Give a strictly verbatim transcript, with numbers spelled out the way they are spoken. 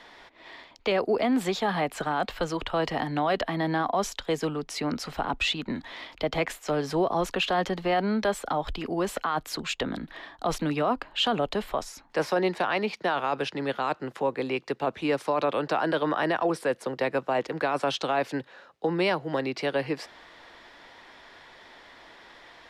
Der U N-Sicherheitsrat versucht heute erneut, eine Nahost-Resolution zu verabschieden. Der Text soll so ausgestaltet werden, dass auch die U S A zustimmen. Aus New York, Charlotte Voss. Das von den Vereinigten Arabischen Emiraten vorgelegte Papier fordert unter anderem eine Aussetzung der Gewalt im Gazastreifen, um mehr humanitäre Hilfe